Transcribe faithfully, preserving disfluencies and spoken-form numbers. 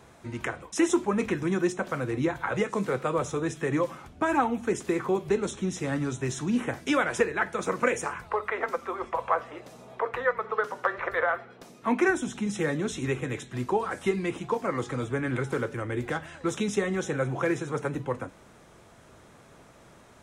indicado. Se supone que el dueño de esta panadería había contratado a Soda Stereo para un festejo de los quince años de su hija. Iban a hacer el acto sorpresa. ¿Por qué yo no tuve un papá así? ¿Por qué yo no tuve papá en general? Aunque eran sus quince años, y dejen explico, aquí en México, para los que nos ven en el resto de Latinoamérica, los quince años en las mujeres es bastante importante.